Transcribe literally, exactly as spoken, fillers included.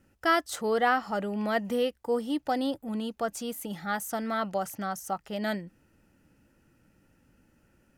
का छोराहरूमध्ये कोही पनि उनीपछि सिंहासनमा बस्न सकेनन्।